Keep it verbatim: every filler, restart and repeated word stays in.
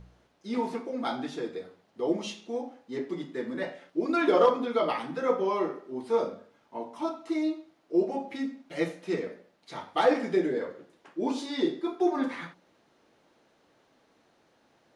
이 옷을 꼭 만드셔야 돼요. 너무 쉽고 예쁘기 때문에 오늘 여러분들과 만들어 볼 옷은 어, 커팅 오버핏 베스트예요. 자, 말 그대로예요. 옷이 끝부분을 다